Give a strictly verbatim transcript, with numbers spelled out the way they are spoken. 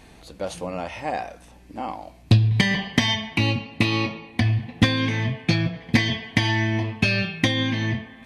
It's the best one I have now.